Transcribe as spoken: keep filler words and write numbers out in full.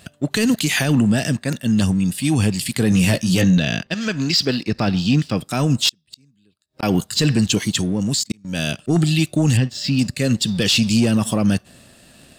وكانوا كيحاولوا ما امكن انهم ينفيوا هذه الفكره نهائيا. اما بالنسبه للايطاليين فبقاو متشبتين بالقطاع وقتل بنته حيت هو مسلم، وباللي يكون هذا السيد كان تبع شي ديانه اخرى ما